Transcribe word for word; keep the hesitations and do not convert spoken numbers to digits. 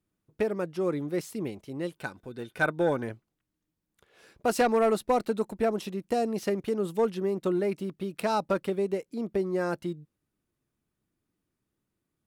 per maggiori investimenti nel campo del carbone. Passiamo ora allo sport ed occupiamoci di tennis. È in pieno svolgimento l'A T P Cup che vede impegnati